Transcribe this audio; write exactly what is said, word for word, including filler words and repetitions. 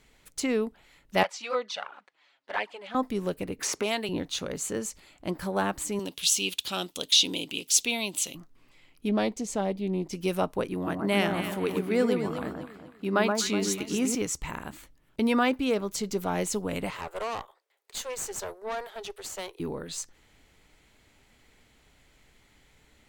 Two, that's your job, but I can help you look at expanding your choices and collapsing the perceived conflicts you may be experiencing. You might decide you need to give up what you want now for what you really want. You might choose the easiest path, and you might be able to devise a way to have it all. Choices are one hundred percent yours.